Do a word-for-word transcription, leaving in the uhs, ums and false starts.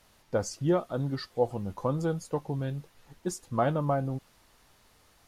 Das hier angesprochene Konsensdokument ist meiner Meinung